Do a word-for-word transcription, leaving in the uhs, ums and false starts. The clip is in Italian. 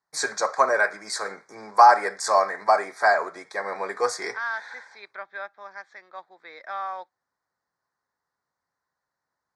Il Giappone era diviso in, in varie zone, in vari feudi, chiamiamoli così. Ah, sì, sì, proprio epoca Sengoku. Oh,